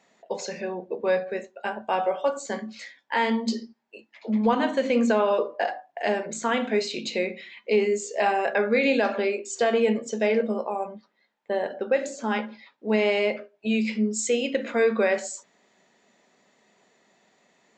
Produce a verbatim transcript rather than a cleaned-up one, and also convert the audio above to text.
also who work with uh, Barbara Hodson. And one of the things I'll uh, um, signpost you to is uh, a really lovely study, and it's available on the, the website, where you can see the progress